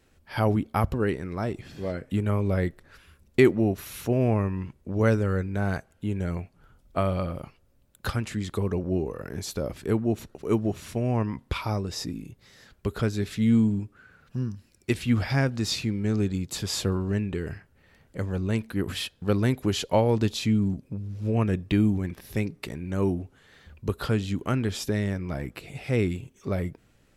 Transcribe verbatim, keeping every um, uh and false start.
how we operate in life. Right. You know, like it will form whether or not, you know, uh, countries go to war and stuff. It will it will form policy, because if you hmm. if you have this humility to surrender and relinquish relinquish all that you want to do and think and know, because you understand, like, hey, like,